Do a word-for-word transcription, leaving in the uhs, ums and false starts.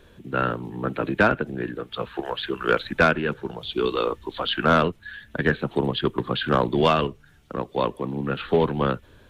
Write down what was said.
de mentalitat, a nivell doncs, de formació universitària, formació de professional, aquesta formació professional dual, en el qual quan un es forma